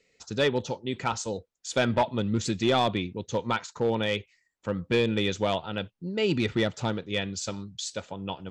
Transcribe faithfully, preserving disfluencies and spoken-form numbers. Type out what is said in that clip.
Today we'll talk Newcastle, Sven Botman, Moussa Diaby. We'll talk Max Cornet from Burnley as well. And uh, maybe if we have time at the end, some stuff on Nottingham